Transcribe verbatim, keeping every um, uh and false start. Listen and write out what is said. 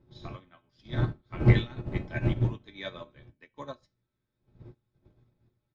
Saloi nagusia, jangela eta liburutegia daude. Dekorazio